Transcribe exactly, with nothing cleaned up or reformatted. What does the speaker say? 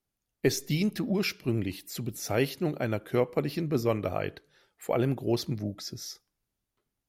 Es diente ursprünglich zur Bezeichnung einer körperlichen Besonderheit, vor allem großen Wuchses.